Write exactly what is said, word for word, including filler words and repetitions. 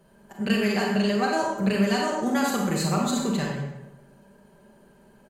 revelado, revelado una sorpresa. Vamos a escucharlo.